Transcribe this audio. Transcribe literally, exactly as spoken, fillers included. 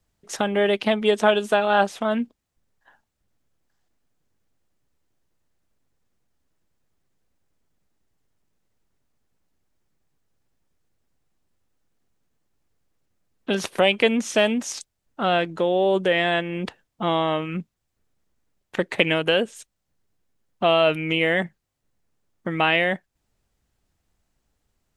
six hundred. It can't be as hard as that last one. There's frankincense, uh, gold, and um, frick, I know this. Uh, myrrh or myrrh.